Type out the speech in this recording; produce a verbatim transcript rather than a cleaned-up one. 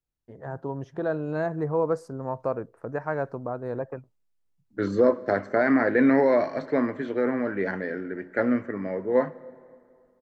هتبقى مشكلة ان الاهلي هو بس اللي معترض، فدي حاجة هتبقى عادية. لكن بالظبط، هتفهم لان هو اصلا ما فيش غيرهم اللي يعني اللي بيتكلم في الموضوع.